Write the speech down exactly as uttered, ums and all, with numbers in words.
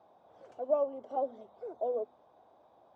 a roly-poly or a